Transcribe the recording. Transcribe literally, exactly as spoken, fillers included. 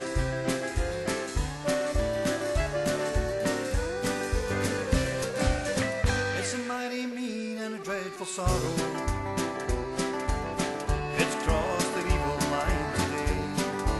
It's a mighty mean and a dreadful sorrow. It's crossed the evil line today.